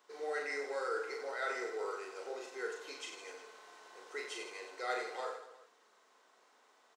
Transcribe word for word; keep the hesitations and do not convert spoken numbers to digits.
Get more into your word. Get more out of your word. And the Holy Spirit's teaching and, and preaching and guiding heart.